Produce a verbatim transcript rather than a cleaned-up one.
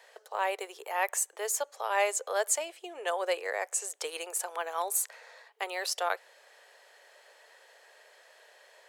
Apply to the ex. This applies, let's say if you know that your ex is dating someone else and you're stalking.